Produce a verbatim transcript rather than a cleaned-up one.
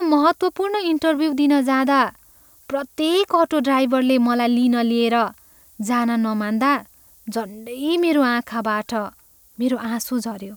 महत्त्वपूर्ण इन्टरभ्यू दिन जाँदा प्रत्येक अटो ड्राइभरले मलाई लिन लिएर जान नमान्दा झन्डै मेरो आँखाबाट मेरो आँसु झऱ्यो।